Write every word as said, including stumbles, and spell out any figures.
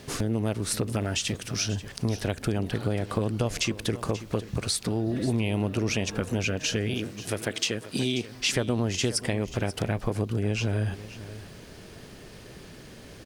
numeru sto dwanaście, którzy nie traktują tego jako dowcip, tylko po prostu umieją odróżniać pewne rzeczy i w efekcie i świadomość dziecka i operatora powoduje, że